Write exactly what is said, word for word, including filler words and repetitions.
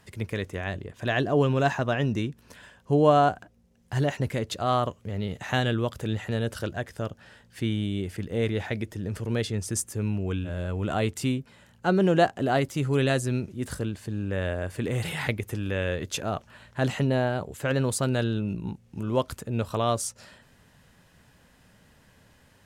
تكنيكاليتي عالية. فلعل أول ملاحظة عندي هو هل إحنا كإتش آر يعني حان الوقت اللي إحنا ندخل أكثر في في الأريا حقة الانفورميشن سيستم والآي تي، أم إنه لا الآي تي هو اللي لازم يدخل في ال في الأريا حقة الإتش آر؟ هل إحنا فعلا وصلنا الوقت إنه خلاص